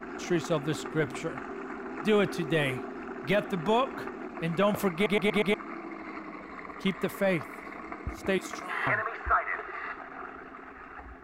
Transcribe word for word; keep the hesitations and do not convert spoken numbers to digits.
mysteries of the Scripture. Do it today. Get the book, and don't forget, get, get, get, keep the faith. Stay strong.